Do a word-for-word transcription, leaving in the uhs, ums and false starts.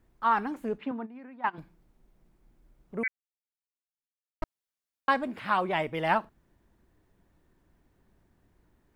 อ่านหนังสือพิมพ์วันนี้หรือยังรู้กลายเป็นข่าวใหญ่ไปแล้ว